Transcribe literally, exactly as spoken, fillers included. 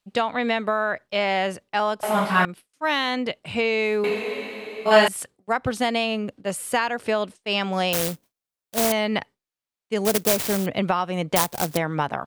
don't remember is Alec's longtime friend who was representing the Satterfield family in the litigation involving the death of their mother.